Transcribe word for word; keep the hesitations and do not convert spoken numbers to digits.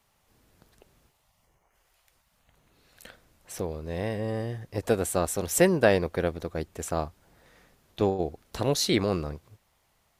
そうね。え、たださ、その仙台のクラブとか行ってさ、どう楽しいもんなん？